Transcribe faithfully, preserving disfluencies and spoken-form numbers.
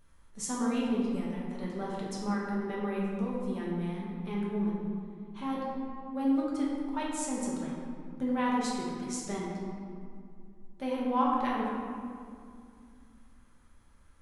The summer evening together that had left its mark on the memory of both the young man and woman had, when looked at quite sensibly, been rather stupidly spent. They had walked out of